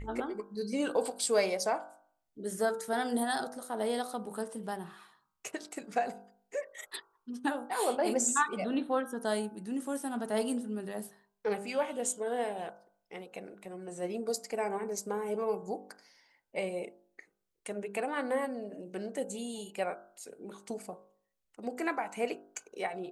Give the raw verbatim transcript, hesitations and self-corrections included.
فاهمة؟ بتديني الافق شويه صح. بالظبط، فانا من هنا اطلق عليا لقب وكالة البلح. كلت البلد. لا والله يا بس. جماعة ادوني فرصة، طيب ادوني فرصة، انا بتعجن في المدرسة. انا في واحده اسمها، يعني كان كانوا منزلين بوست كده عن واحده اسمها هبه مبروك. آه، كان بيتكلموا عنها ان البنوته دي كانت مخطوفه. فممكن ابعتها لك يعني.